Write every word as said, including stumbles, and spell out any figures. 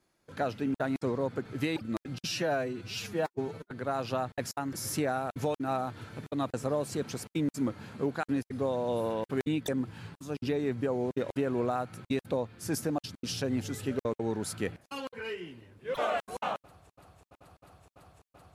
Każdy mieszkaniec Europy wie, no, dzisiaj światu zagraża ekspansja, wojna przez Rosję, przez Pinizm. Łukasz jest jego odpowiednikiem. Co się dzieje w Białorusi od wielu lat, jest to systematyczne niszczenie wszystkiego białoruskie.